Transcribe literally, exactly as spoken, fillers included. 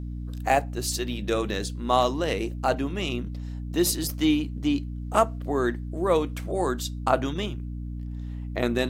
at the city known as Ma'ale Adumim. This is the, the upward road towards Adumim. And then